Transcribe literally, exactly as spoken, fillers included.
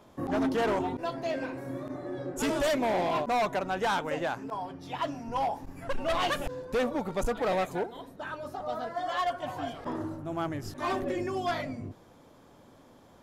Ya no quiero. No temas. ¡Sí temo! No, carnal, ya, güey, ya. No, ya no. No hay. ¿Tengo que pasar por abajo? Vamos a pasar, claro que sí. No mames. ¡Continúen!